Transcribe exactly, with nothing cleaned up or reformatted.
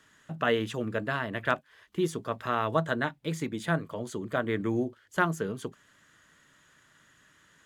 ไปชมกันได้นะครับที่สุขภาวัฒนะ Exhibition ของศูนย์การเรียนรู้สร้างเสริมสุข